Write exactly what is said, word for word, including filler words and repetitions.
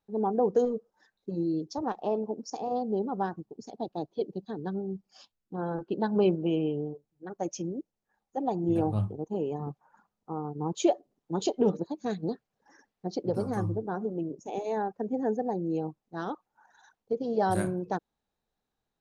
cái món đầu tư thì chắc là em cũng sẽ nếu mà vào thì cũng sẽ phải cải thiện cái khả năng ờ, kỹ năng mềm về năng tài chính rất là Dạ nhiều vâng, để có thể ờ, ờ, nói chuyện nói chuyện được với khách hàng nhé. Nói chuyện được dạ với khách hàng thì vâng, lúc đó thì mình sẽ thân thiết hơn rất là nhiều đó. Thế thì dạ. um, cảm